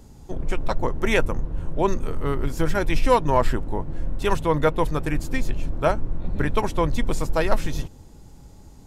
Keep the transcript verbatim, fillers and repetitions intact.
Ну, что-то такое. При этом он э, совершает еще одну ошибку тем, что он готов на тридцать тысяч, да, при том, что он типа состоявшийся